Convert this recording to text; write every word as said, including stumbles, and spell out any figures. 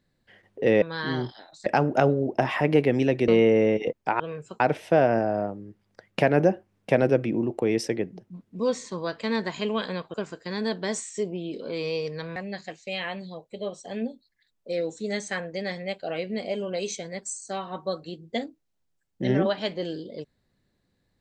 آه، ما او او حاجه جميله جدا. آه، لما نفكر. عارفه كندا كندا بيقولوا كويسه جدا. بص، هو كندا حلوة، أنا كنت في كندا بس بي... إيه لما عندنا خلفية عنها وكده وسألنا، إيه وفي ناس عندنا هناك قرايبنا قالوا العيشة هناك صعبة جدا. نمرة امم واحد،